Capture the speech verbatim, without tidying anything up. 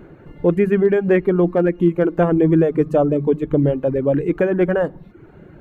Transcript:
ਉੱਥੇ इस वीडियो देख के लोगों का की कहना, तुहानू भी लैके चलते हैं कुछ कमेंटा के वाल। एक लिखना है